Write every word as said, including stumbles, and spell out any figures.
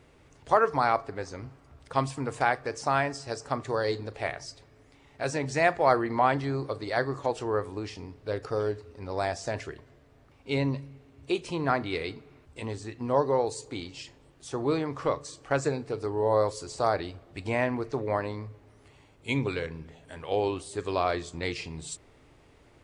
Part of my optimism comes from the fact that science has come to our aid in the past. As an example, I remind you of the agricultural revolution that occurred in the last century. In eighteen ninety-eight, in his inaugural speech, Sir William Crookes, President of the Royal Society, began with the warning, "England and all civilized nations